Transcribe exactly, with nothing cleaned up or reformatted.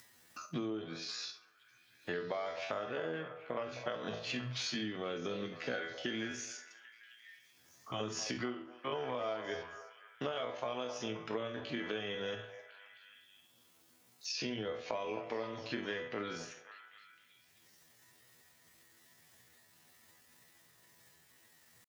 dos rebaixar é praticamente impossível, mas eu não quero que eles consigam vaga. Não, eu falo assim, pro ano que vem, né? Sim, eu falo pro ano que vem, por exemplo.